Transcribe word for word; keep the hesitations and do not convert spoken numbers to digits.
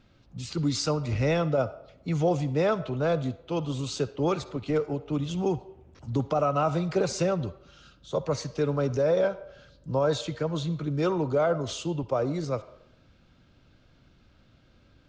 distribuição de renda, envolvimento, né, de todos os setores, porque o turismo do Paraná vem crescendo. Só para se ter uma ideia, nós ficamos em primeiro lugar no sul do país, na